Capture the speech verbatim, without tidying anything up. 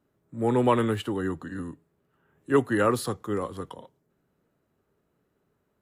モノマネの人がよく言う。よくやる桜坂。